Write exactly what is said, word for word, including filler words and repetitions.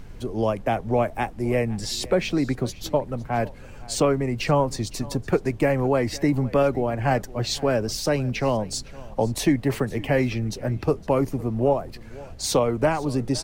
like that right at the end, especially because Tottenham had so many chances to, to put the game away. Steven Bergwijn had, I swear, the same chance on two different occasions and put both of them wide. So that was a dis-